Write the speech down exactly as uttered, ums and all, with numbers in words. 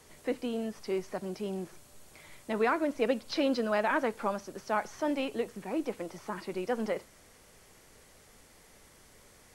fifteens to seventeens. Now we are going to see a big change in the weather, as I promised at the start. Sunday looks very different to Saturday, doesn't it?